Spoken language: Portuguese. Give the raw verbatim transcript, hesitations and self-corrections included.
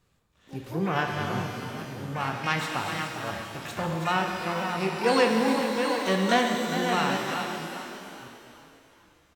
E por mar, o mar mais tarde. A questão do mar, ele é muito amante do mar.